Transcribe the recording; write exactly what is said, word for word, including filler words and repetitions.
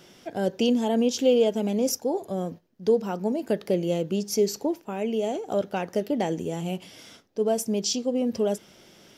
तीन हरा मिर्च ले लिया था मैंने, इसको दो भागों में कट कर लिया है, बीच से इसको फाड़ लिया है और काट करके डाल दिया है। तो बस मिर्ची को भी हम थोड़ा